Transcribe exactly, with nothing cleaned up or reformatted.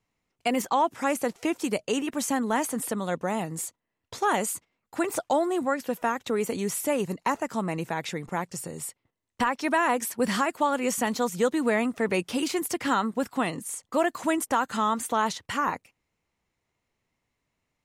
And is all priced at fifty to eighty percent less than similar brands. Plus, Quince only works with factories that use safe and ethical manufacturing practices. Pack your bags with high-quality essentials you'll be wearing for vacations to come with Quince. Go to quince.com slash pack